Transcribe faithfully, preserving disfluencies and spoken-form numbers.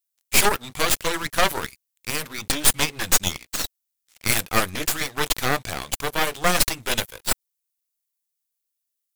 shorten post-play recovery, and reduce maintenance needs. And our nutrient-rich compounds provide lasting benefits.